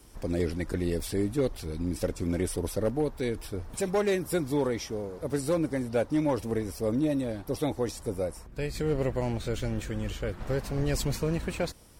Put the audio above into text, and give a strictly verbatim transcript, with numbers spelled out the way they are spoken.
По наезженной колее все идет, административный ресурс работает. Тем более цензура еще. Оппозиционный кандидат не может выразить свое мнение, то, что он хочет сказать. Да эти выборы, по-моему, совершенно ничего не решают. Поэтому нет смысла в них участвовать.